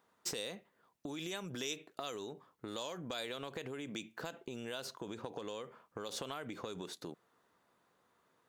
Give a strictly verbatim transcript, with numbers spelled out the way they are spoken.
William black আৰু lord বাইৰনকে ধৰি বিখ্যাত ইংৰাজ কবিসকলৰ ৰচনাৰ বিষয়বস্তু।